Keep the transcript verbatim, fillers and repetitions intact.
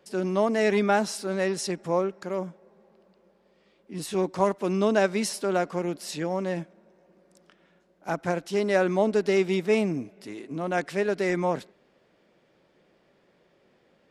non è rimasto nel sepolcro, il suo corpo non ha visto la corruzione, appartiene al mondo dei viventi, non a quello dei morti.